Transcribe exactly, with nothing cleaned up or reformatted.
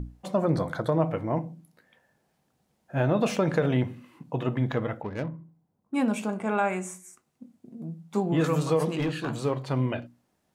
Mocna wędzonka, to na pewno. No do szlenkerli odrobinkę brakuje. Nie no, szlenkerla jest dużo jest, wzor, jest wzorcem met.